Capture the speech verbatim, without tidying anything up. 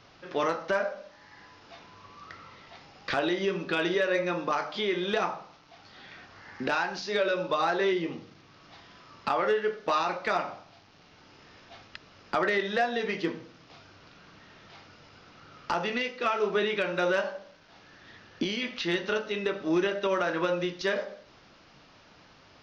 പുറത്ത് കളിയും കളിയരങ്ങും ബാക്കിയെല്ലാം ഡാൻസുകളും ബാലേയും. അവിടെ ഒരു പാർക്കാണ്, അവിടെ എല്ലാം ലഭിക്കും. അതിനേക്കാൾ ഉപരി കണ്ടത് ഈ ക്ഷേത്രത്തിൻ്റെ പൂരത്തോടനുബന്ധിച്ച്